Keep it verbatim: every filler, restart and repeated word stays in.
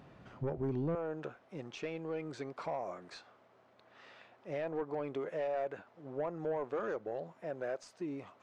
what we learned in chain rings and cogs. And we're going to add one more variable, and that's the